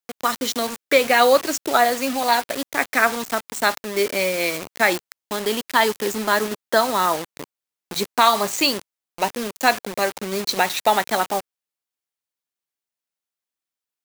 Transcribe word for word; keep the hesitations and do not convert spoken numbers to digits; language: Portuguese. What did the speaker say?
quarto de novo, pegar outras toalhas, enrolava e tacava no sapo, o sapo é, cair. Quando ele caiu, fez um barulho tão alto, de palma assim, batendo, sabe como quando a gente bate palma, aquela palma